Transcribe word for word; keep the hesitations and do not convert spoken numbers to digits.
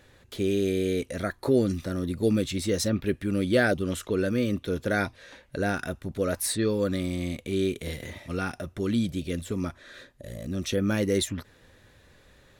che raccontano di come ci sia sempre più uno iato, uno scollamento tra la popolazione e eh, la politica, insomma eh, non c'è mai da esultare.